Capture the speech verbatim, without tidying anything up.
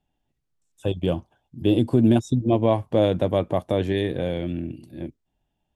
Très bien. Bien, écoute, merci de m'avoir pa- d'avoir partagé euh,